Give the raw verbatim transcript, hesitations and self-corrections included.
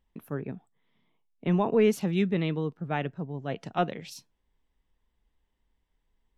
for you? In what ways have you been able to provide a pebble of light to others?